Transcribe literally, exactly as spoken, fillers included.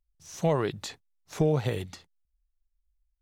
forehead, forehead.